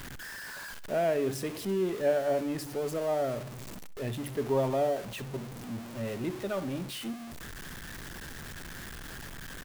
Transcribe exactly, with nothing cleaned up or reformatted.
Ah, eu sei que a, a minha esposa, ela, a gente pegou ela, tipo, é, literalmente